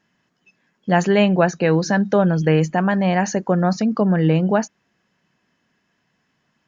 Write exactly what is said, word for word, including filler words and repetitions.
Las lenguas que usan tonos de esta manera se conocen como lenguas